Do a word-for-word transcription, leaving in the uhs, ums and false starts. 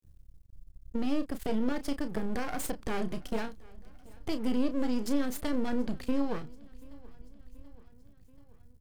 में इक फिल्मा च इक गंदा अस्पताल दिक्खेआ ते गरीब मरीजें आस्तै मन दुखी होआ।